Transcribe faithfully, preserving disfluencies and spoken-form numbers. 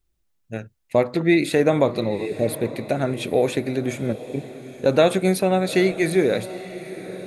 Evet. Farklı bir şeyden baktın o perspektiften. Hani hiç o şekilde düşünmedim. Ya daha çok insanlar şeyi geziyor ya işte.